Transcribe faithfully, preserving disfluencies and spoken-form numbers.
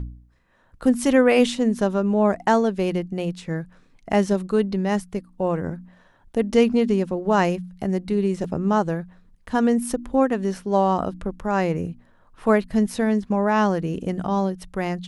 Considerations of a more elevated nature, as of good domestic order, the dignity of a wife, and the duties of a mother, come in support of this law of propriety, for it concerns morality in all its branches.